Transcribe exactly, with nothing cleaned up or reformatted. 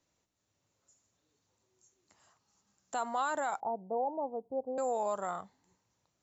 тамара адамова приора